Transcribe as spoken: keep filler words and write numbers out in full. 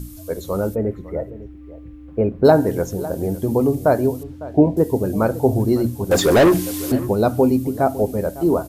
personas beneficiarias. El plan de reasentamiento involuntario cumple con el marco jurídico nacional y con la política operativa